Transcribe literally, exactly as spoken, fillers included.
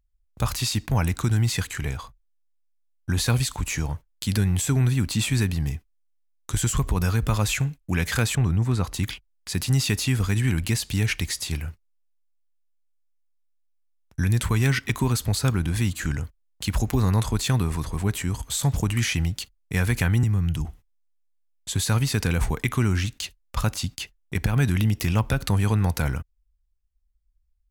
Participons à l'économie circulaire. Le service couture, qui donne une seconde vie aux tissus abîmés. Que ce soit pour des réparations ou la création de nouveaux articles, cette initiative réduit le gaspillage textile. Le nettoyage éco-responsable de véhicules, qui propose un entretien de votre voiture sans produits chimiques et avec un minimum d'eau. Ce service est à la fois écologique, pratique et permet de limiter l'impact environnemental.